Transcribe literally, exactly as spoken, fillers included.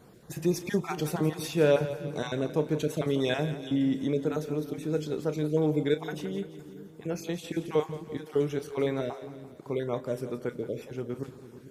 To jest piłka, czasami jest się na topie, czasami nie i, i my teraz po prostu się zacznie, zacznie znowu wygrywać i, i na szczęście jutro, jutro już jest kolejna, kolejna okazja do tego właśnie, żeby